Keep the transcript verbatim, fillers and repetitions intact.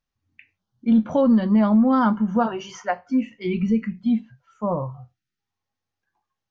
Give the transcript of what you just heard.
Il prône néanmoins un pouvoir législatif et exécutif fort.